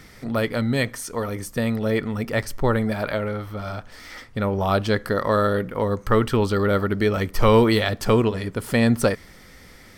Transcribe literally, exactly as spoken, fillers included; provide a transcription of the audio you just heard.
like a mix, or like staying late and like exporting that out of uh you know Logic or or, or Pro Tools or whatever to be like, to yeah totally the fan site.